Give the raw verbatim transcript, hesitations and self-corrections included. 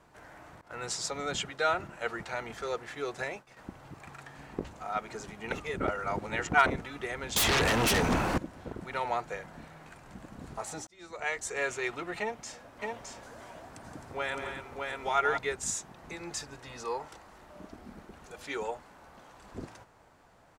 And this is something that should be done every time you fill up your fuel tank. Uh, because if you do not get it out, when there's not going to do damage to the engine, we don't want that. Uh, since diesel acts as a lubricant, hint, when, when when water gets into the diesel, the fuel,